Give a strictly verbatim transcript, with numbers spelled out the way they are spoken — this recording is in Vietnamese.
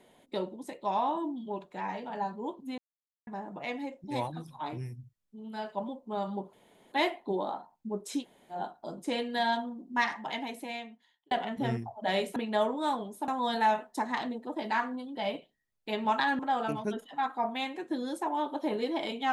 kiểu cũng sẽ có một cái gọi là group riêng mà bọn em hay hay theo Nhóm. dõi. Ừ. Ừm, có một một page của một chị ở, ở trên uh, mạng bọn em hay xem, là bọn em theo Ừ. ở đấy mình nấu đúng không, xong rồi là chẳng hạn mình có thể đăng những cái cái món ăn, bắt đầu là mọi người sẽ vào comment các thứ, xong rồi có thể liên hệ với nhau.